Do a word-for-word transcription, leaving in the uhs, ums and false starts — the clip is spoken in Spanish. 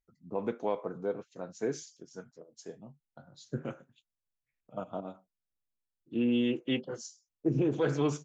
¿Dónde puedo aprender francés? Pues en Francia, ¿no? Ajá. Ajá. Y, y pues, y pues bus-